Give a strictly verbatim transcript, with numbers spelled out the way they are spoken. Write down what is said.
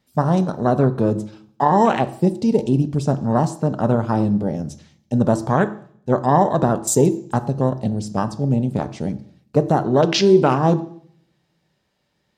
Fine leather goods, all at fifty to eighty percent less than other high-end brands. And the best part? They're all about safe, ethical, and responsible manufacturing. Get that luxury vibe